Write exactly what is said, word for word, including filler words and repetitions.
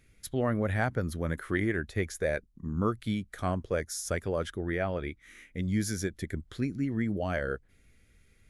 exploring what happens when a creator takes that murky, complex psychological reality and uses it to completely rewire